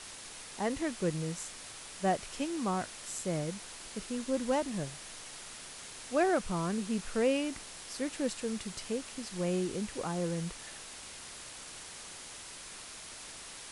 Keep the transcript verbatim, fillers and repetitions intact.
and her goodness that King Mark said that he would wed her. Whereupon he prayed Sir Tristram to take his way into Ireland